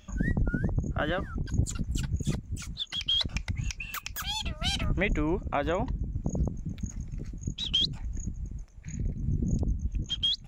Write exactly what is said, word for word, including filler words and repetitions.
आ जाओ मीठू, आ जाओ।